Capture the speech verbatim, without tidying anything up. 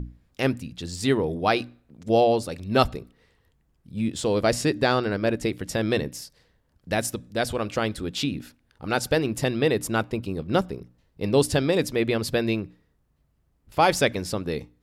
empty, just zero, white walls, like nothing. You so if I sit down and I meditate for ten minutes, that's the that's what I'm trying to achieve. I'm not spending ten minutes not thinking of nothing. In those ten minutes, maybe I'm spending five seconds someday